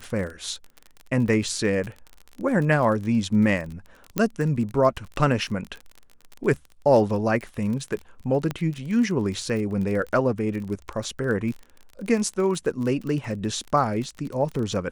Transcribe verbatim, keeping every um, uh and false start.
affairs. And they said, Where now are these men? Let them be brought to punishment, with all the like things that multitudes usually say when they are elevated with prosperity, against those that lately had despised the authors of it.